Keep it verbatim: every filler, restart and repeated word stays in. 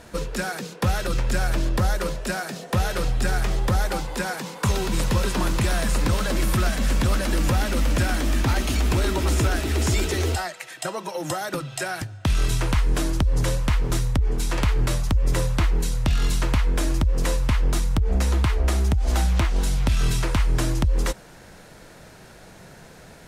Die, ride or die, ride or die, ride or die, ride or die. Cody's brothers, my guys, know that we fly, know that they ride or die. I keep well on my side, C J Ike, now I gotta ride or die.